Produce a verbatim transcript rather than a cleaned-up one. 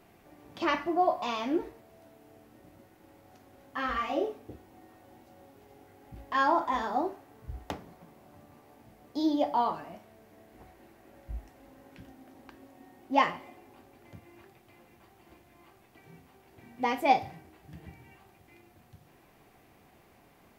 capital M, I, L L, E R. Yeah. That's it.